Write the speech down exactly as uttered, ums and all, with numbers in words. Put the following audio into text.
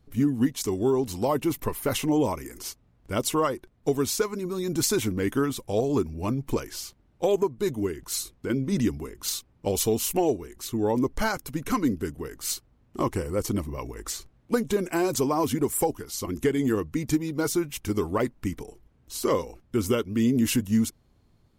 you reach the world's largest professional audience. That's right. Over seventy million decision makers all in one place. All the big wigs, then medium wigs. Also small wigs who are on the path to becoming big wigs. Okay, that's enough about wigs. LinkedIn Ads allows you to focus on getting your B two B message to the right people. So, does that mean you should use